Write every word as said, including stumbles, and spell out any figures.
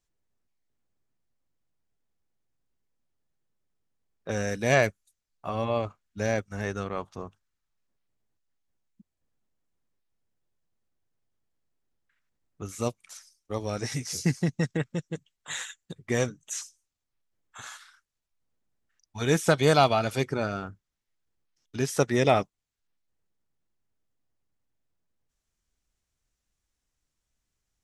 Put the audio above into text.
آه لاعب. اه لاعب نهائي دوري ابطال. بالظبط. برافو عليك. جامد. ولسه بيلعب على فكرة. لسه بيلعب.